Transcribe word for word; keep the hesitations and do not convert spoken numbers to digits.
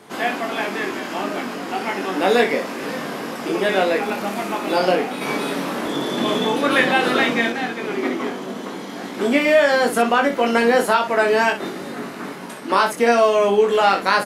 நல்லா இருக்கு, இங்கே நல்லா இருக்கு, நல்லா இருக்கு. ஊரில் இல்லாதெல்லாம் இங்கே என்ன இருக்குன்னு நினைக்கிறீங்க? இங்கேயே சம்பாதி பண்ணாங்க, சாப்பிடாங்க, மாஸ்க்கே வீட்டில் காசு